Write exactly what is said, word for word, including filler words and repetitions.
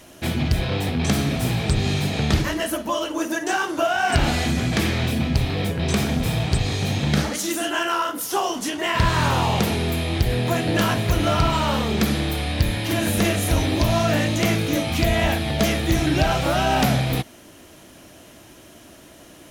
And there's a bullet with a number. She's an unarmed soldier now, but not for long, 'cause it's a war, and if you care, if you love her,